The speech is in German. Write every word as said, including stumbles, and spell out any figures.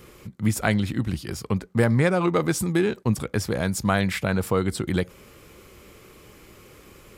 wie es eigentlich üblich ist. Und wer mehr darüber wissen will, unsere S W R eins Meilensteine-Folge zu Elektro